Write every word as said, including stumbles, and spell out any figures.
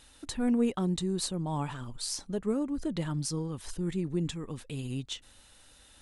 Turn we unto Sir Marhaus, that rode with a damsel of thirty winter of age,